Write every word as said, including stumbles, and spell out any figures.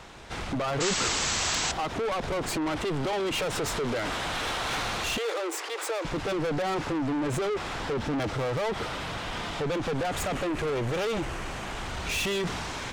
Baruch, acum aproximativ două mii șase sute de ani. Și în schiță putem vedea cum Dumnezeu îl pune proroc, vedem pedeapsa pentru evrei și